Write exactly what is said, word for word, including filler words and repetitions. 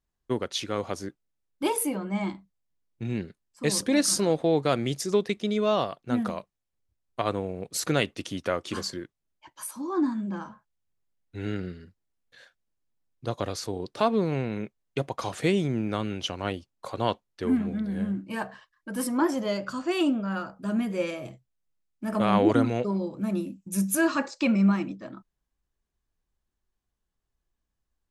量が違うはず。ですよね。うん。エそう、スプレッだから、ソの方が密度的には、なうん。んか、あの、少ないって聞いた気があ、する。やっぱそうなんだ。うん。だからそう、多分、やっぱカフェインなんじゃないかなってうん思うね。うんうん。いや、私マジでカフェインがダメで、なんかもうああ、俺飲むも。と、何頭痛、吐き気、めまいみたいな。